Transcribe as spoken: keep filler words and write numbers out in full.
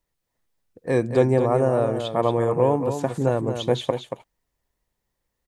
الدنيا معانا مش على ما يرام، بس احنا ما مشناش في الحر.